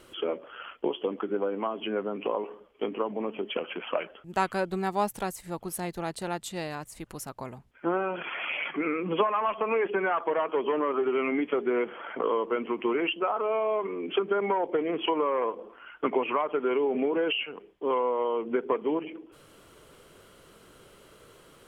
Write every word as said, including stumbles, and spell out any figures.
Să postăm câteva imagini eventual pentru a îmbunătăți acest site. Dacă dumneavoastră ați fi făcut site-ul acela, ce ați fi pus acolo? Uh, zona noastră nu este neapărat o zonă renumită de, uh, pentru turiști, dar uh, suntem o peninsulă înconjurată de râul Mureș, uh, de păduri.